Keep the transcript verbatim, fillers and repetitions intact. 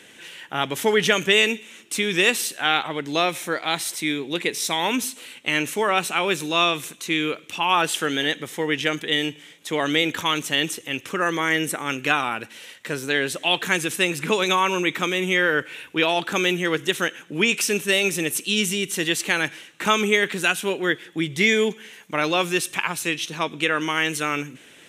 Uh, before we jump in to this, uh, I would love for us to look at Psalms. And for us, I always love to pause for a minute before we jump in to our main content and put our minds on God, because there's all kinds of things going on when we come in here. Or we all come in here with different weeks and things, and it's easy to just kind of come here because that's what we we do. But I love this passage to help get our minds on